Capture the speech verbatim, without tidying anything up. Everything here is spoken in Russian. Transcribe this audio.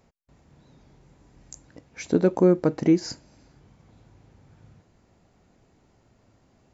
что такое патрис